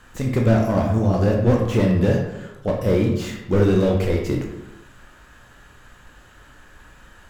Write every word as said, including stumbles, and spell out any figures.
Think about, all right, who are they? What gender? What age? Where are they located?